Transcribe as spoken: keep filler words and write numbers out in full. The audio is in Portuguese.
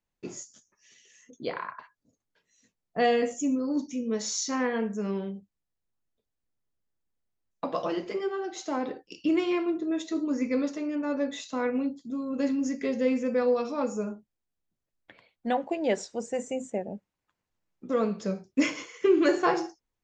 Isso. Yeah. Assim, o meu último machado. Opa, olha, tenho andado a gostar, e nem é muito o meu estilo de música, mas tenho andado a gostar muito do- das músicas da Isabela Rosa. Não conheço, vou ser sincera. Pronto. Mas faz